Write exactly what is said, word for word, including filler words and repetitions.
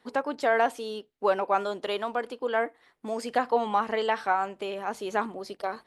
gusta escuchar así, bueno, cuando entreno en particular, músicas como más relajantes, así esas músicas